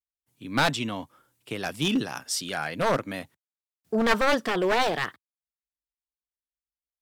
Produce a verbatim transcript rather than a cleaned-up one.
Immagino che la villa sia enorme. Una volta lo era.